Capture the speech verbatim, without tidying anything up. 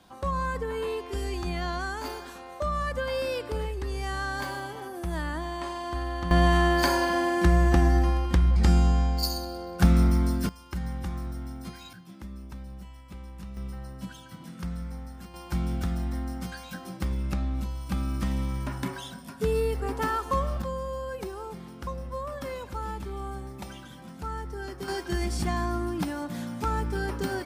花对一个羊，花对一个一块大红布哟，红布绿花朵，花朵朵朵香哟，花朵朵